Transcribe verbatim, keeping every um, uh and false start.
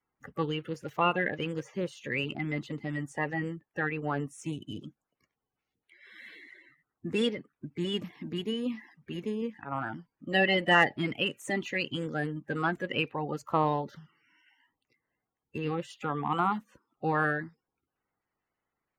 believed was the father of English history and mentioned him in seven thirty-one C E. Bede, Bede, Bede, Bede, I don't know, noted that in eighth century England, the month of April was called Eostermonath, or